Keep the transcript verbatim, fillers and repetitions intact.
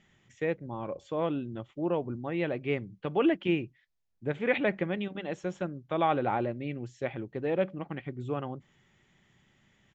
سات مع رقصها النافورة وبالمية، لا جامد. طب بقول لك ايه، ده في رحلة كمان يومين اساسا طالعة للعلمين والساحل وكده، ايه رأيك نروح نحجزوها انا وانت؟